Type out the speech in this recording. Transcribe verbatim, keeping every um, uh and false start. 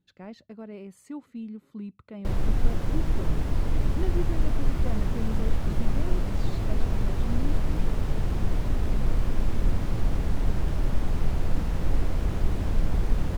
Cascais. Agora é seu filho, Filipe, quem ocupa o posto. Na Visão Republicana temos ex-presidentes, ex-primeiros-ministros.